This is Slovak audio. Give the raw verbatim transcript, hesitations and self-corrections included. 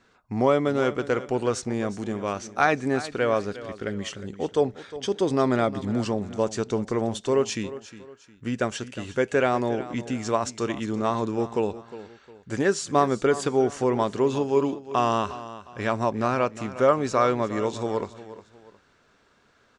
Moje meno je Peter Podlesný a budem vás aj dnes prevázať pri premýšľaní o tom, čo to znamená byť mužom v dvadsiatom prvom storočí. Vítam všetkých veteránov i tých z vás, ktorí idú náhodou okolo. Dnes máme pred sebou formát rozhovoru a ja mám nahratý veľmi zaujímavý rozhovor